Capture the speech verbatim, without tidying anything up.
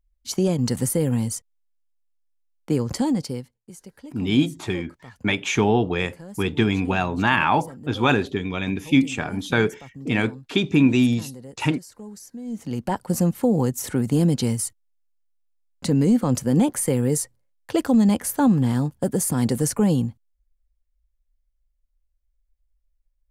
reach the end of the series. The alternative is to click need to make sure we're we're doing well now as well as doing well in the future. And so, you know, keeping these ten scroll smoothly backwards and forwards through the images. To move on to the next series, click on the next thumbnail at the side of the screen.